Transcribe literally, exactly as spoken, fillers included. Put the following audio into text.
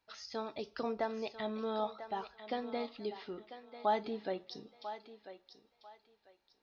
Personne est condamné à mort par Gandalf le Fou, roi des Vikings.